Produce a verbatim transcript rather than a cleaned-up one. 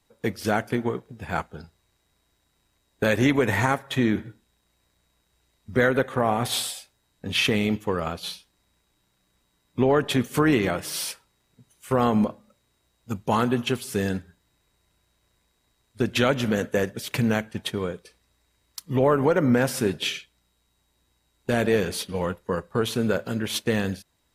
exactly what would happen. That he would have to bear the cross and shame for us. Lord, to free us from the bondage of sin, the judgment that was connected to it. Lord, what a message that is, Lord, for a person that understands